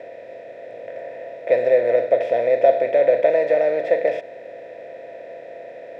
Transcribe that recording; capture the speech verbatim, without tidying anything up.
કેન્દ્રીય વિરોધ પક્ષના નેતા પીટર ડટને જણાવ્યું છે કે